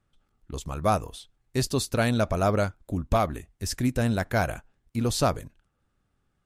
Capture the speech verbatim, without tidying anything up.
Los malvados, estos traen la palabra culpable escrita en la cara, y lo saben.